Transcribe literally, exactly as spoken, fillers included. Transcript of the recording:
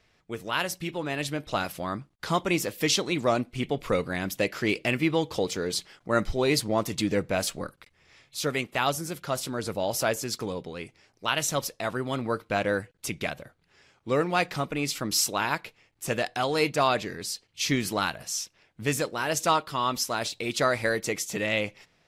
With Lattice People Management Platform, companies efficiently run people programs that create enviable cultures where employees want to do their best work. Serving thousands of customers of all sizes globally, Lattice helps everyone work better together. Learn why companies from Slack to the L A Dodgers choose Lattice. Visit lattice dot com slash H R heretics today.